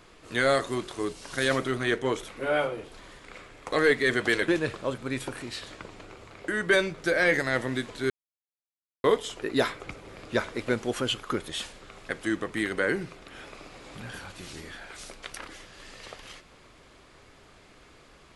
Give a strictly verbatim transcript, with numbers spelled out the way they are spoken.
Ja, goed, goed. Ga jij maar terug naar je post. Ja, nee. Mag ik even binnen? Binnen, als ik me niet vergis. U bent de eigenaar van dit uh, loods? Uh, ja. Ja, ik ben professor Curtis. Hebt u uw papieren bij u? Daar gaat hij weer.